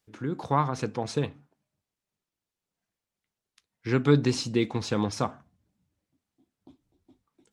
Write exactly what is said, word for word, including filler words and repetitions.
plus croire à cette pensée. Je peux décider consciemment ça.